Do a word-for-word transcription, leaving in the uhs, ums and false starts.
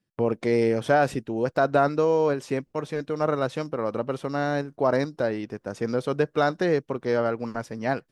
Porque, o sea, si tú estás dando el cien por ciento de una relación, pero la otra persona el cuarenta por ciento y te está haciendo esos desplantes, es porque hay alguna señal.